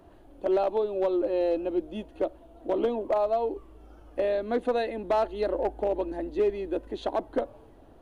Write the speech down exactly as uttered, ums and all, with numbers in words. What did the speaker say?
tallaabooyin wal nabadiidka walin qaadaw ma faday in baaq yar oo kooban hanjeedii dadka shacabka